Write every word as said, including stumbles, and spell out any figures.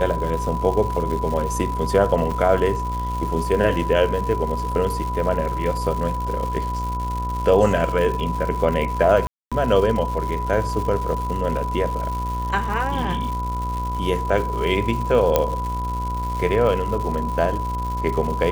la cabeza un poco porque, como decís, funciona como un cable y funciona literalmente como si fuera un sistema nervioso nuestro. Es toda una red interconectada que encima no vemos porque está súper profundo en la Tierra. Ajá. Y, y está, he visto, creo, en un documental que como que hay